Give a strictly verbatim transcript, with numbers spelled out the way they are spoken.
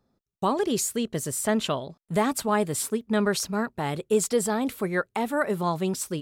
Quality sleep is essential. That's why the Sleep Number Smart Bed is designed for your ever-evolving sleep